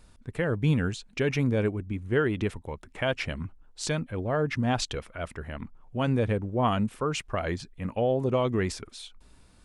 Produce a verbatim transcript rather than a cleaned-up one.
The carabiners, judging that it would be very difficult to catch him, sent a large mastiff after him, one that had won first prize in all the dog races.